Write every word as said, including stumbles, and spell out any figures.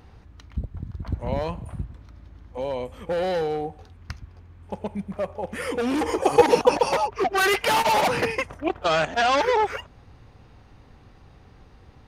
Oh. Oh. Oh. Oh no. Oh. Where'd it go? What the hell?